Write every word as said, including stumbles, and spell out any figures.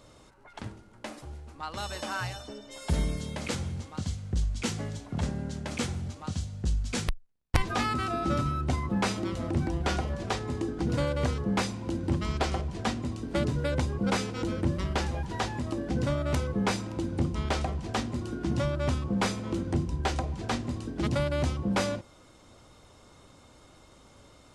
My love is higher. My, my.